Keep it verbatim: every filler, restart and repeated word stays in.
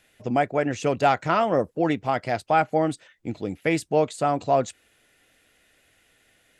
the Mike Wagner Show dot com or forty podcast platforms, including Facebook, SoundCloud,